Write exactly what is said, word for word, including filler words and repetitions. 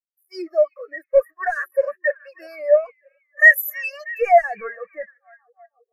sigo con estos brazos de fideo, así que hago lo que